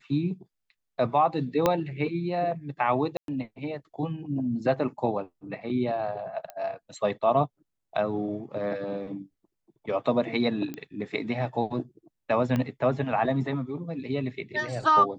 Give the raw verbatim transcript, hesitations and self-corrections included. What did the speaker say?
في بعض الدول هي متعودة إن هي تكون ذات القوة اللي هي آه، مسيطرة، أو آه، يعتبر هي اللي في إيديها قوة. التوازن التوازن العالمي زي ما بيقولوا، اللي هي اللي في إيديها بالظبط القوة.